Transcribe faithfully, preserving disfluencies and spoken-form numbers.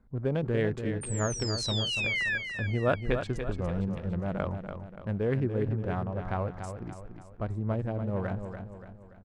Within a day or two, King Arthur was somewhat sick, and he let pitch his pavilion in a meadow, and there he laid him down on a pallet to sleep, but he might have no rest.